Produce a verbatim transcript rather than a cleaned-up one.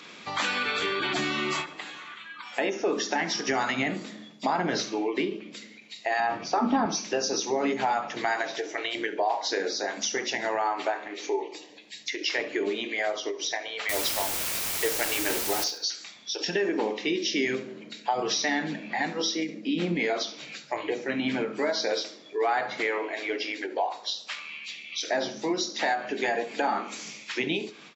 Hey folks, thanks for joining in. My name is Goldie, and sometimes this is really hard to manage different email boxes and switching around back and forth to check your emails or send emails from different email addresses. So today we will teach you how to send and receive emails from different email addresses right here in your Gmail box. So as a first step to get it done, we need